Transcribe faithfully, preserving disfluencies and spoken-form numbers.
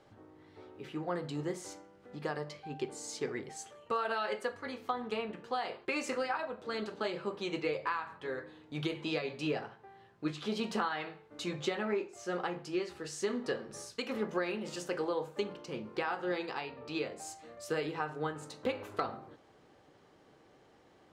If you want to do this, you gotta take it seriously. But uh, it's a pretty fun game to play. Basically, I would plan to play Hooky the day after you get the idea, which gives you time to generate some ideas for symptoms. Think of your brain as just like a little think tank, gathering ideas, so that you have ones to pick from.